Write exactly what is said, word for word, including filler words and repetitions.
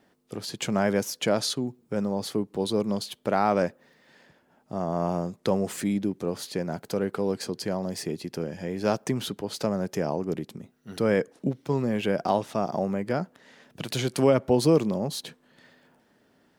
proste čo najviac času, venoval svoju pozornosť práve uh, tomu feedu proste na ktorejkoľvek sociálnej sieti to je. Hej. Za tým sú postavené tie algoritmy. Mm. To je úplne, že alfa a omega, pretože tvoja pozornosť